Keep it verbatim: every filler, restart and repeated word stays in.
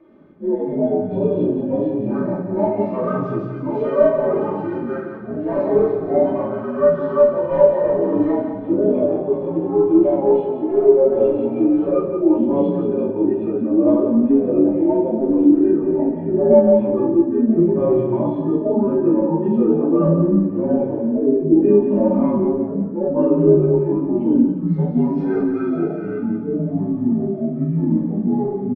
Son conscientes de que